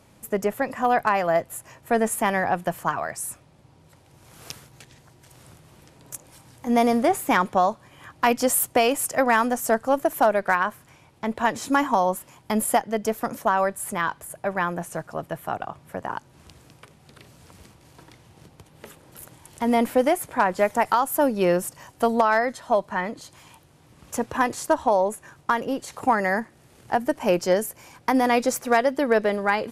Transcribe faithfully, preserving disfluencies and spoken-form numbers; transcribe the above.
the different color eyelets for the center of the flowers. And then in this sample, I just spaced around the circle of the photograph and punched my holes and set the different flowered snaps around the circle of the photo for that. And then for this project, I also used the large hole punch to punch the holes on each corner of the pages, and then I just threaded the ribbon right